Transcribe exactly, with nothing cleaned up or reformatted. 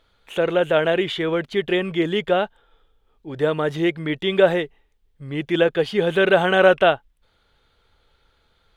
अमृतसरला जाणारी शेवटची ट्रेन गेली का? उद्या माझी एक मीटिंग आहे, मी तिला कशी हजर राहणार आता?